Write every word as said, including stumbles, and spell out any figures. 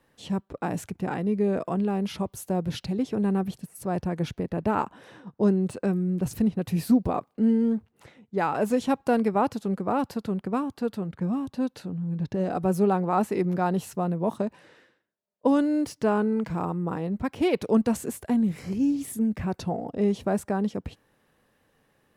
Ich habe äh, es gibt ja einige Online-Shops, da bestelle ich und dann habe ich das zwei Tage später da. Und ähm, das finde ich natürlich super. Mm, ja, also ich habe dann gewartet und gewartet und gewartet und gewartet und hab gedacht, äh, aber so lang war es eben gar nicht, es war eine Woche. Und dann kam mein Paket und das ist ein Riesenkarton. Ich weiß gar nicht, ob ich